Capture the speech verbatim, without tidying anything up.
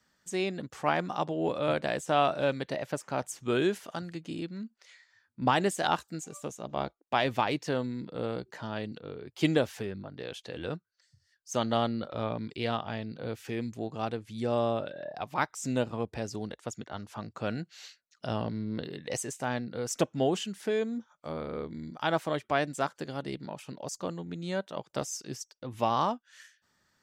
sehen, im Prime-Abo, äh, da ist er äh, mit der F S K zwölf angegeben. Meines Erachtens ist das aber bei weitem äh, kein äh, Kinderfilm an der Stelle, sondern ähm, eher ein äh, Film, wo gerade wir äh, erwachsenere Personen etwas mit anfangen können. Ähm, es ist ein äh, Stop-Motion-Film. Ähm, einer von euch beiden sagte gerade eben auch schon Oscar nominiert. Auch das ist wahr.